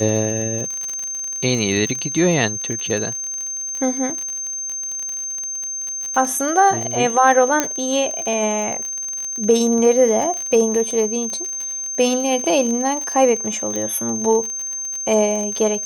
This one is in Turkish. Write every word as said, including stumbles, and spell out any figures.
Ee, en iyileri gidiyor yani Türkiye'den. Hı hı. Aslında e, İlginç. var olan iyi e, beyinleri de, beyin göçü dediğin için beyinleri de elinden kaybetmiş oluyorsun bu e, gerek